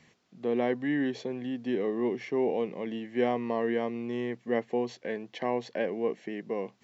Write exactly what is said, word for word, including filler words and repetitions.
the library recently did a roadshow on Olivia Mariamne Raffles and Charles Edward Faber